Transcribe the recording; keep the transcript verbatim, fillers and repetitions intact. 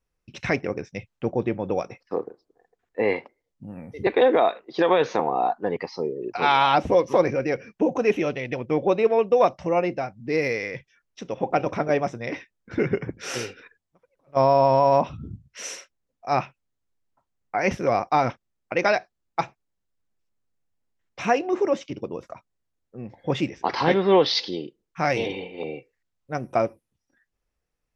行きたいってわけですね。どこでもドアで。そうですね。えうん、え。逆になんか、平林さんは何かそういう。ああ、そう、そうですよね。僕ですよね。でも、どこでもドア取られたんで、ちょっと他の考えますね。ああ、あれですわ。あ、あれかな。あ、タイム風呂敷ってことですか。うん、欲しいです。あ、タイム風呂敷。はい。えー、なんか、